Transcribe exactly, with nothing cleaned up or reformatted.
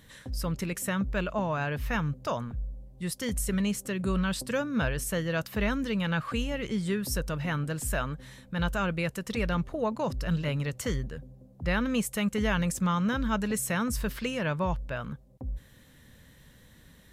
som till exempel A R femton. Justitieminister Gunnar Strömmer säger att förändringarna sker i ljuset av händelsen, men att arbetet redan pågått en längre tid. Den misstänkte gärningsmannen hade licens för flera vapen.